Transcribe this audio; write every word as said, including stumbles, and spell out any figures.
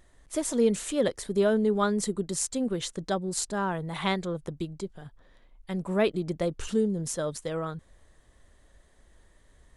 Cecily and Felix were the only ones who could distinguish the double star in the handle of the Big Dipper, and greatly did they plume themselves thereon.